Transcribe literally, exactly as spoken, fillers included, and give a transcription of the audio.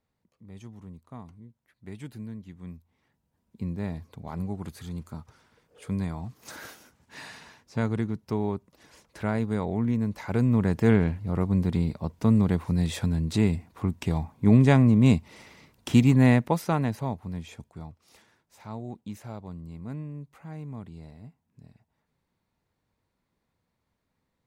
매주 부르니까 매주 듣는 기분인데 또 완곡으로 들으니까 좋네요. 자, 그리고 또 드라이브에 어울리는 다른 노래들 여러분들이 어떤 노래 보내주셨는지 볼게요. 용장님이 기린의 버스 안에서 보내주셨고요. 사오이사 번님은 프라이머리의 네.